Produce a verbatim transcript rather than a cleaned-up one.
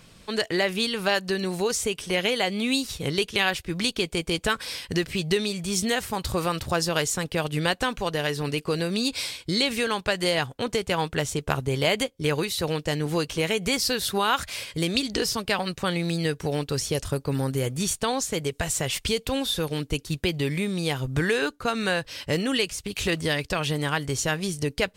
La ville va de nouveau s'éclairer la nuit. L'éclairage public était éteint depuis deux mille dix-neuf entre vingt-trois heures et cinq heures du matin pour des raisons d'économie. Les vieux lampadaires ont été remplacés par des L E D. Les rues seront à nouveau éclairées dès ce soir. Les mille deux cent quarante points lumineux pourront aussi être commandés à distance et des passages piétons seront équipés de lumière bleue, comme nous l'explique le directeur général des services de Cap